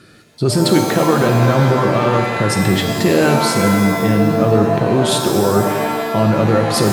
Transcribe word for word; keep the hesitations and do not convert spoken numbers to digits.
So since we've covered a number of presentation tips and in other posts or on other episodes